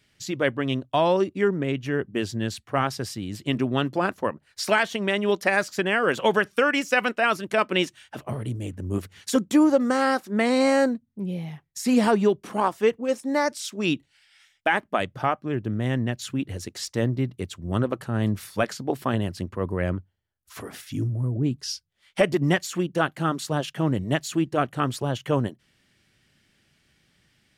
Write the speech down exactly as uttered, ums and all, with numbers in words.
See, by bringing all your major business processes into one platform, slashing manual tasks and errors. Over thirty-seven thousand companies have already made the move. So do the math, man. Yeah. See how you'll profit with NetSuite. Backed by popular demand, NetSuite has extended its one-of-a-kind flexible financing program for a few more weeks. Head to netsuite.com slash Conan, netsuite.com slash Conan.